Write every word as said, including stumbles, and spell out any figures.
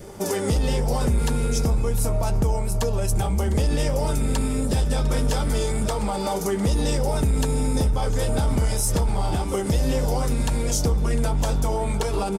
Бы миллион, чтобы все потом сбылось, нам бы миллион. Дядя Бенджамин дома, новый миллион. И поверь нам, мы с дома. Нам бы миллион, чтобы на потом было.